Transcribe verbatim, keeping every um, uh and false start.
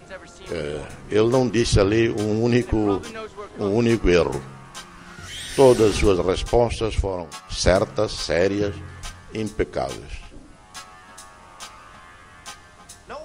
É, ele não disse ali um único, um único erro. Todas as suas respostas foram certas, sérias, impecáveis.